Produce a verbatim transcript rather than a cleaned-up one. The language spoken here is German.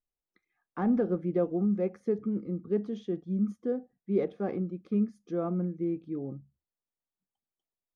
Andere wiederum wechselten in britische Dienste, wie etwa in die King's German Legion.